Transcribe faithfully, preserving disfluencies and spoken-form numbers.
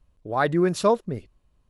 Why do you insult me?